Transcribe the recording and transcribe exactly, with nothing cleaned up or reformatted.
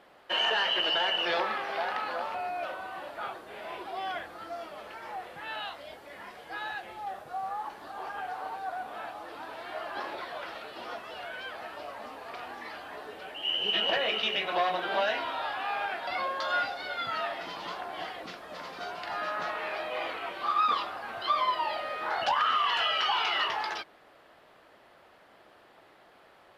Sack in the backfield. Dupay keeping the ball in the play.